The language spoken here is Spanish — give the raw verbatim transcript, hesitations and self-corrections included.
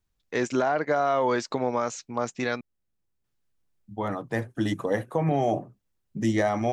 ¿Es larga o es como más, más tirando? Bueno, te explico. Es como, digamos,